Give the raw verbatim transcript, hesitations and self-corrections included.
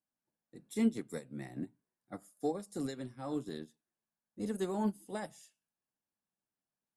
The gingerbread men are forced to live in houses made of their own flesh.